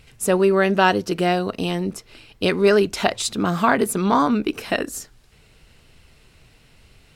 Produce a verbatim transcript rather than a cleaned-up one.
So we were invited to go, and it really touched my heart as a mom because